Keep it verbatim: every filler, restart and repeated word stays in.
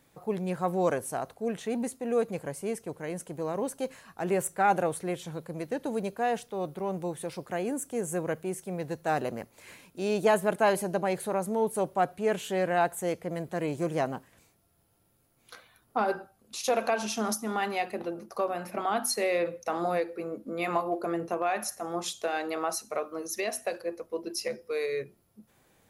Пакуль не гаворыцца, адкуль чый беспілотнік, расійскі, украінскі, беларускі, але з кадраў следчага камітэту вынікае, што дрон быў усё ж украінскі з еўрапейскімі дэталямі. І я звяртаюся да маіх суразмоўцаў па першай рэакцыі каментары. Юльяна. Шчыра кажучы, у нас няма ніякай дадатковай інфармацыі, таму як бы не магу каментаваць, таму што няма сапраўдных звестак, гэта будуць як бы